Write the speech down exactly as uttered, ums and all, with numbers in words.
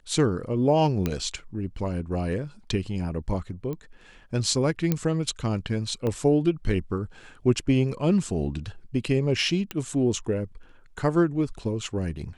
"Sir, a long list," replied Raya, taking out a pocketbook, and selecting from its contents a folded paper, which, being unfolded, became a sheet of foolscap covered with close writing.